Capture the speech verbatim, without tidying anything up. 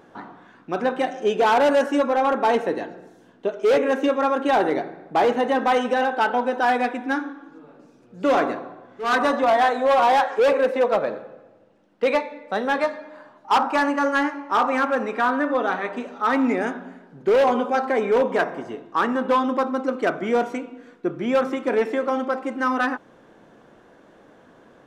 मतलब क्या ग्यारह रेशियो बराबर बाईस हजार, तो एक रेशियो बराबर क्या हो जाएगा बाईस हजार बाई ग्यारह, काटोगे तो आएगा कितना दो हजार। दो हजार जो आया वो आया एक रेशियो का वैल्यू, ठीक है, समझ में आ गया। अब क्या निकालना है, अब यहाँ पे निकालने बोल रहा है कि अन्य दो अनुपात का योग ज्ञात कीजिए। अन्य दो अनुपात मतलब क्या, बी और सी, तो बी और सी के रेशियो का अनुपात कितना हो रहा है